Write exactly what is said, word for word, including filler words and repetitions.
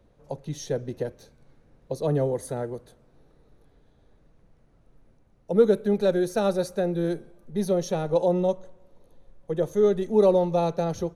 a kisebbiket, az anyaországot. A mögöttünk levő százesztendő bizonysága annak, hogy a földi uralomváltások